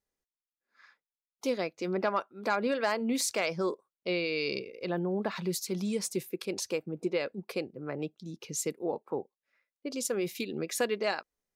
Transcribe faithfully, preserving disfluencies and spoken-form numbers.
Det er rigtigt, men der må, der må alligevel være en nysgerrighed, øh, eller nogen, der har lyst til lige at stifte bekendtskab med det der ukendte, man ikke lige kan sætte ord på. Det er ligesom i film, ikke? Så er det der,